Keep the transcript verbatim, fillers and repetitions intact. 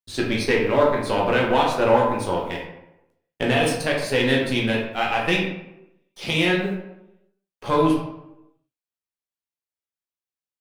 Mississippi State and Arkansas, but I watched that Arkansas game. And that is a Texas A and M team that I, I think can pose